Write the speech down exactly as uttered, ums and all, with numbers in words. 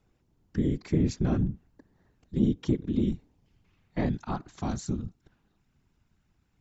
P. Krishnan, Lee Kip Lee, and Art Fazil.